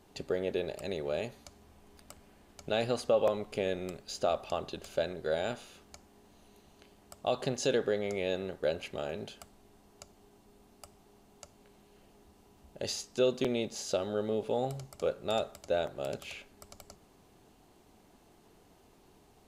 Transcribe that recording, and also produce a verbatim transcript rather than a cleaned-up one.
to bring it in anyway. Nihil Spellbomb can stop Haunted Fengraf. I'll consider bringing in Wrenchmind. I still do need some removal, but not that much.